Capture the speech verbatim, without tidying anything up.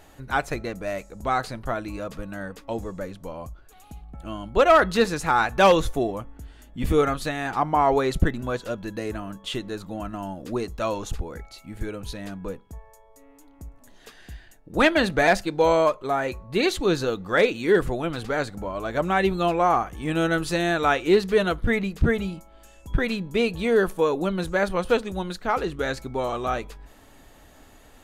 I take that back. Boxing probably up in there over baseball, um, but are just as high. Those four. You feel what I'm saying? I'm always pretty much up to date on shit that's going on with those sports. You feel what I'm saying? But women's basketball, like, this was a great year for women's basketball. Like, I'm not even gonna lie. You know what I'm saying? Like, it's been a pretty, pretty, pretty big year for women's basketball, especially women's college basketball. Like,